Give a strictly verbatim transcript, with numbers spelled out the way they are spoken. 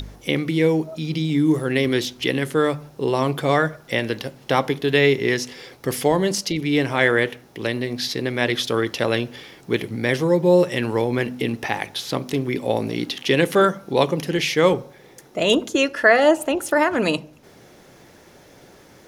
M B O E D U. Her name is Jennifer Lonkar, and the t- topic today is Performance T V in Higher Ed, Blending Cinematic Storytelling with Measurable Enrollment Impact, something we all need. Jennifer, welcome to the show. Thank you, Chris. Thanks for having me.